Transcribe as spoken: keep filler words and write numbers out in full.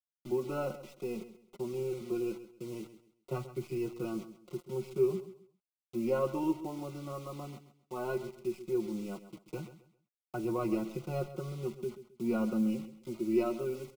burada işte konuyu böyle seni ters köşeye yatıran kısmı şu, rüyada olup olmadığını anlaman bayağı güçleşiyor bunu yaptıkça. Acaba gerçek hayatta mı yoksa rüyada mıyım? Çünkü rüyada uyanıp